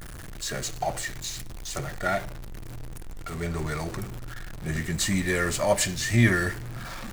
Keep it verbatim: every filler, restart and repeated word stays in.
it says options. Select that, a window will open. And as you can see, there's options here